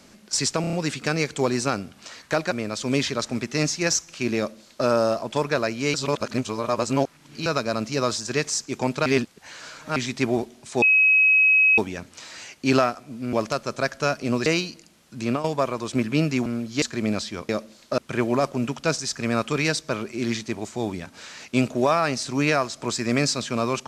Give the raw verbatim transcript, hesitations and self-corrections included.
s'estan modificant i actualitzant. Cal que assumeixi les competències que li atorga la llei de crims graves nou i la de garantia dels drets i contra la L G T B i la igualtat de tracte i no llei dinou barra dos mil vint diu discriminació, regular conductes discriminatòries per L G T B fòbia, incoar a instruir els procediments sancionadors